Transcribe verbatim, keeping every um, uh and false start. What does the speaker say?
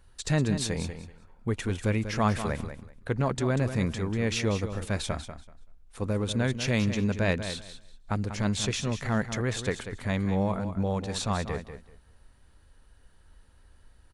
tendency, which was very trifling, could not do anything to reassure the professor, for there was no change in the beds, and the transitional characteristics became more and more decided.